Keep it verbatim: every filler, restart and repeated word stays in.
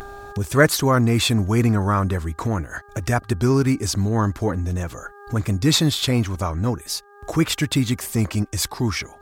With threats to our nation waiting around every corner, adaptability is more important than ever. When conditions change without notice, quick strategic thinking is crucial.